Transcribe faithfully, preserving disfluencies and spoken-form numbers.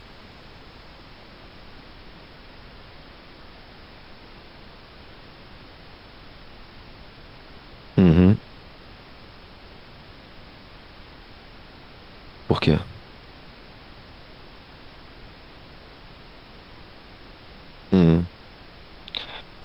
Uhum. Por quê? Uhum.